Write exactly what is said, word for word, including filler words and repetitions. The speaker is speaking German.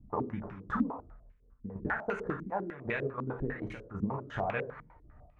und die Kultur. Wenn das das Kriterium werden würde, finde ich das besonders schade.